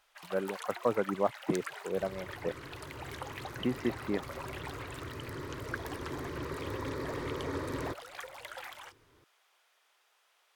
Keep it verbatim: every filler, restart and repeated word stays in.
Bello, qualcosa di pazzesco, veramente. Sì, sì, sì.